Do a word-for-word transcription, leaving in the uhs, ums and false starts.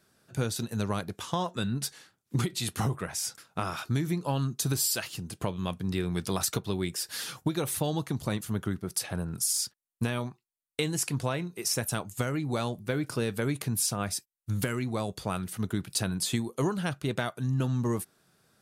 person in the right department, which is progress. Ah, moving on to the second problem I've been dealing with the last couple of weeks. We got a formal complaint from a group of tenants. Now, in this complaint, it's set out very well, very clear, very concise, very well planned from a group of tenants who are unhappy about a number of